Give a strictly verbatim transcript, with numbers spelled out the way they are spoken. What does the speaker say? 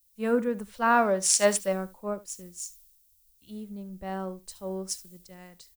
The odour of the flowers says they are corpses. The evening bell tolls for the dead.